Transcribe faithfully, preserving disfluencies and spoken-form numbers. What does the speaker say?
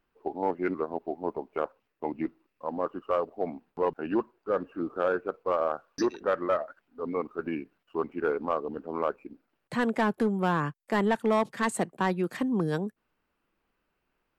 พวกเราเห็นแล้วพวกเราต้องจับต้องยึดเอามาศึกษาคมว่าให้หยุดการซื้อขายสัตว์ป่าหยุดการล่าดำเนินคดีส่วนที่ได้มาก็เป็นทำลายถิ่นท่านกล่าวตืมว่าการลักลอบฆ่าสัตว์ป่าอยู่ขั้นเมือง